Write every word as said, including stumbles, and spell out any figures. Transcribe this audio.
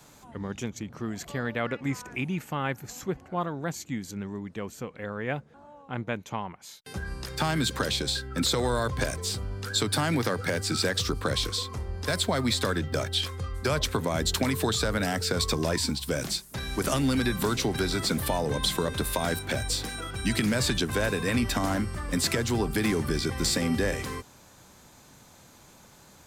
Emergency crews carried out at least eighty-five swiftwater rescues in the Ruidoso area. I'm Ben Thomas. Time is precious, and so are our pets. So time with our pets is extra precious. That's why we started Dutch. Dutch provides twenty-four seven access to licensed vets, with unlimited virtual visits and follow-ups for up to five pets. You can message a vet at any time and schedule a video visit the same day.